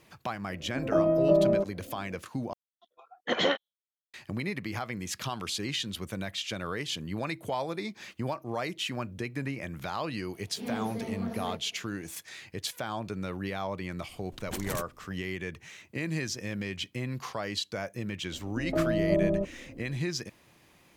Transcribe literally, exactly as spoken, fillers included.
by my gender. I'm ultimately defined of who I am. And we need to be having these conversations with the next generation. You want equality, you want rights, you want dignity and value. It's found in God's truth. It's found in the reality and the hope that we are created in his image, in Christ. That image is recreated in his image.